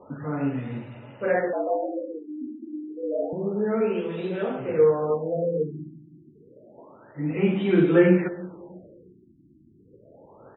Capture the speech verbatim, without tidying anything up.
Por un libro y un libro, pero... And eight years later,